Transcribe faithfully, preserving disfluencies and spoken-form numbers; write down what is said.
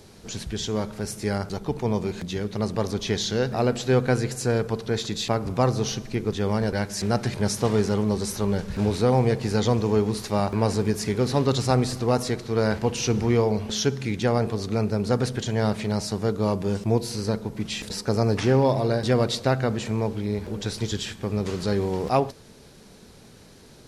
Przyspieszyła kwestia zakupu nowych dzieł, to nas bardzo cieszy, ale przy tej okazji chcę podkreślić fakt bardzo szybkiego działania, reakcji natychmiastowej zarówno ze strony muzeum, jak i zarządu województwa mazowieckiego. Są to czasami sytuacje, które potrzebują szybkich działań pod względem zabezpieczenia finansowego, aby móc zakupić wskazane dzieło, ale działać tak, abyśmy mogli uczestniczyć w pewnego rodzaju aukcji.